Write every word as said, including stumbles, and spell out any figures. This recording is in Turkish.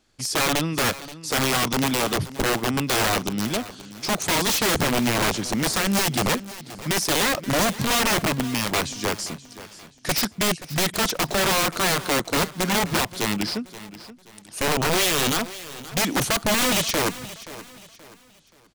bilgisayarların da sana yardımıyla ya da programın da yardımıyla çok fazla şey yapabilmeye başlayacaksın. Mesela ne gibi? Mesela looplar yapabilmeye başlayacaksın. Küçük bir birkaç akoru arka arkaya koyup bir loop yaptığını düşün. Sonra bunun yanına bir ufak melodi çalıp